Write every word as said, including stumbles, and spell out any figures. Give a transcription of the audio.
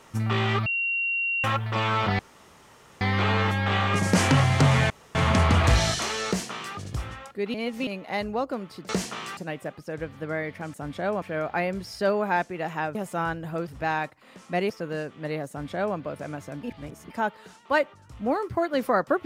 Good evening and welcome to tonight's episode of the Mary Hassan Show. I am so happy to have Hassan host back Mehdi, so the Mehdi Hassan Show on both M S M P, Macy Cock, but more importantly for our purpose,